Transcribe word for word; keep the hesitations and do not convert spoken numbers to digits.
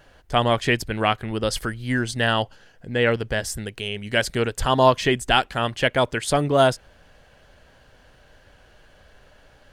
Tomahawk Shade's been rocking with us for years now, and they are the best in the game. You guys can go to tomahawk shades dot com, check out their sunglasses.